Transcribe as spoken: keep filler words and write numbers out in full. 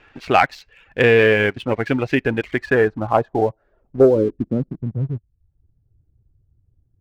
slags. Øh, hvis man for eksempel har set den Netflix-serie med High Score, hvor øh, det første